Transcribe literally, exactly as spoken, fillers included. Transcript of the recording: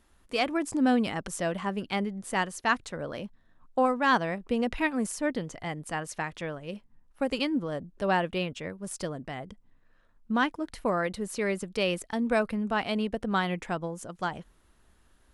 the Edward's pneumonia episode having ended satisfactorily, or rather, being apparently certain to end satisfactorily, for the invalid, though out of danger, was still in bed. Mike looked forward to a series of days unbroken by any but the minor troubles of life.